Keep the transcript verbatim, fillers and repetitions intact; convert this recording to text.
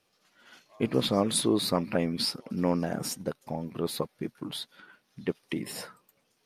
It was also sometimes known as the Congress of People's Deputies.